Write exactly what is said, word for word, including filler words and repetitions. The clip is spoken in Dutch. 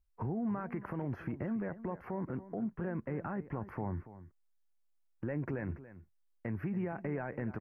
Hoe maak ik van ons VMware-platform een on-prem A I-platform? Lenklen, NVIDIA A I Enterprise.